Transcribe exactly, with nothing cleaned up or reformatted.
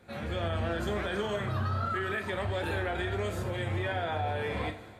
Es un, es un privilegio, ¿no? Poder celebrar títulos hoy en día y